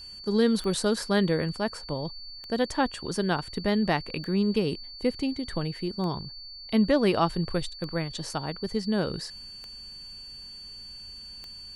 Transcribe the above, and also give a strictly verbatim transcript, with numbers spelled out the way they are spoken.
The limbs were so slender and flexible that a touch was enough to bend back a green gate fifteen to twenty feet long, and Billy often pushed a branch aside with his nose.